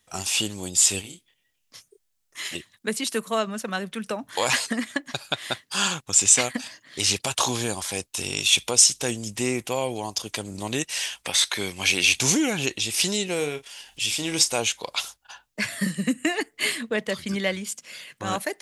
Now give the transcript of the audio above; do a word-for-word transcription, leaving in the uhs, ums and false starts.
Un film ou une série? Et Bah si, je te crois, moi ça m'arrive tout le temps. ouais, bah, c'est ça et j'ai pas trouvé en fait et je sais pas si tu as une idée toi ou un truc à me demander parce que moi j'ai j'ai tout vu, hein, j'ai j'ai fini le j'ai fini le stage quoi. Ouais, tu as fini la liste. Bah, en Ouais. fait,